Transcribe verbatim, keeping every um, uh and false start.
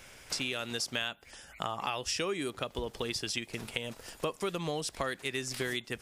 on this map. Uh, I'll show you a couple of places you can camp, but for the most part, it is very difficult